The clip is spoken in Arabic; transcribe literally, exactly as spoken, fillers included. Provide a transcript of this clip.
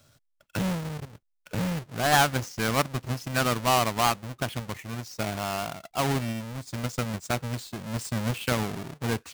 لا يا عم، بس برضه تحس ان انا اربعه ورا بعض، ممكن عشان برشلونه لسه اول موسم مثلا من ساعه ميسي ميسي مشى وبدات